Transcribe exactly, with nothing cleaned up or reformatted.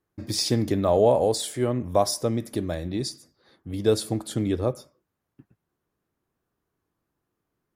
ein bisschen genauer ausführen, was damit gemeint ist, wie das funktioniert hat?